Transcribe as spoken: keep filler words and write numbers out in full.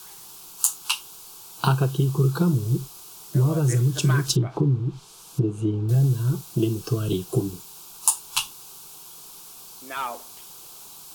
akakiikuru kamwe wabazamu kiro ky'ikumi nizingana n'emitwaro ikumi. Now